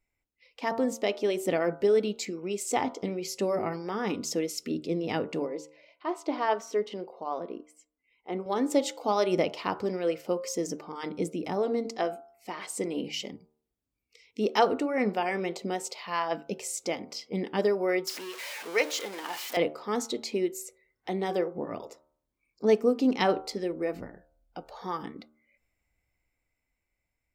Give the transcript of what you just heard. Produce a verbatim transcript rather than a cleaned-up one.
Kaplan speculates that our ability to reset and restore our mind, so to speak, in the outdoors has to have certain qualities. And one such quality that Kaplan really focuses upon is the element of fascination. The outdoor environment must have extent, in other words, be rich enough that it constitutes another world, like looking out to the river, a pond.